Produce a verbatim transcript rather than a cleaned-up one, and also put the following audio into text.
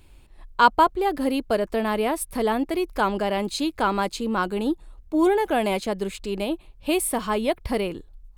आपापल्या घरी परतणाऱ्या स्थलांतरित कामगारांची कामाची मागणी पूर्ण करण्याच्या दृष्टीने हे सहाय्यक ठरेल.